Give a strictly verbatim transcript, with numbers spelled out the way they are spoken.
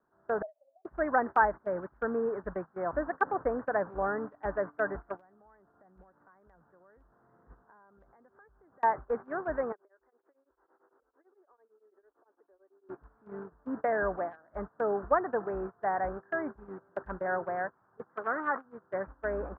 so that I can eventually run five K, which for me is a big deal. There's a couple things that I've learned as I've started to run more and spend more time outdoors. Um, and the first is that if you're living in bear country, it's really on you, the responsibility to be bear aware. And so one of the ways that I encourage you to become bear aware is to learn how to use bear spray and